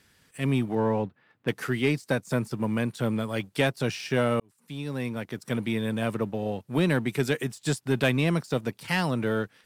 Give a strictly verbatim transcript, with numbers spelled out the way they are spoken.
Emmy world that creates that sense of momentum that like gets a show feeling like it's going to be an inevitable winner, because it's just the dynamics of the calendar